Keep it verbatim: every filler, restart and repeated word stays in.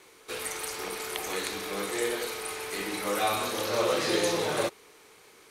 Por cinco horas, el programa